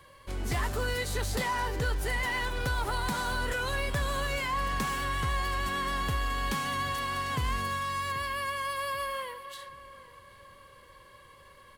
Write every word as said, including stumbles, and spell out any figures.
Дякую, що шлях до темного руйнуєш.